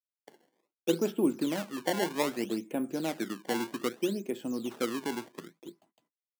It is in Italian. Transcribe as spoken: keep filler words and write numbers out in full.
Per quest'ultima, l'Italia svolge dei campionati di qualificazioni che sono di salute descritti.